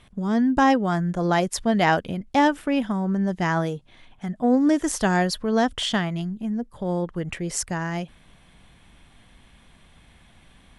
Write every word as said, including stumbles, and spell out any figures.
One by one the lights went out in every home in the valley, and only the stars were left shining in the cold wintry sky.